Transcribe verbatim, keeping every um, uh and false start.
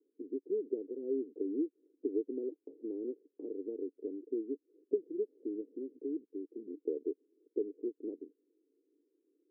یُتھُے گگرایہِ گٔیہِ تہٕ وُزمل آسمانس ارور چمکیٚیہِ تہٕ ہِنٛدِس سیٖنس منٛز گٔیہِ بے چینی پٲدٕ تٔمِس وُچھ نبض